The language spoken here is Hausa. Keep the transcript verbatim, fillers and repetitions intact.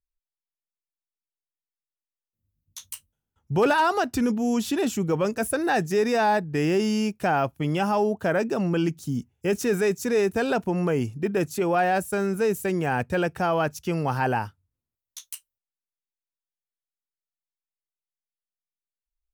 Bola Ahmed Tinubu shi ne shugaban ƙasar Najeriya da ya yi kafin ya hau karagar mulki ya ce zai cire tallafin mai duk da cewa ya san zai sanya talakawa cikin wahala.